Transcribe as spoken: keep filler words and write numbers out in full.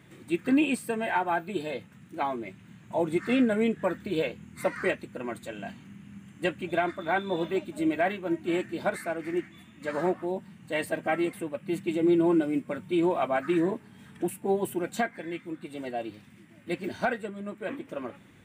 जितनी इस समय आबादी है गांव में और जितनी नवीन पड़ती है, सब पे अतिक्रमण चल रहा है। जबकि ग्राम प्रधान महोदय की जिम्मेदारी बनती है कि हर सार्वजनिक जगहों को, चाहे सरकारी एक सौ बत्तीस की ज़मीन हो, नवीन पड़ती हो, आबादी हो, उसको सुरक्षा करने की उनकी जिम्मेदारी है। लेकिन हर ज़मीनों पे अतिक्रमण